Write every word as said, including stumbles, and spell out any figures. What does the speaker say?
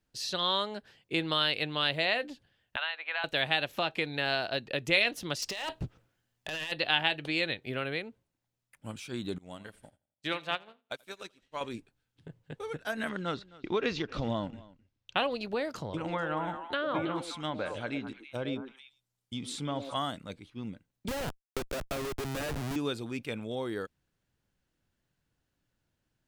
song in my in my head, and I had to get out there. I had a fucking uh, a, a dance, my step, and I had to, I had to be in it. You know what I mean? Well, I'm sure you did wonderful. Do you know what I'm talking about? I feel like you probably. I never know. What is your cologne? I don't. You wear cologne? You don't wear it all? No. You don't smell bad. How do you? How do you? You smell fine, like a human. Yeah. But I would imagine you as a weekend warrior.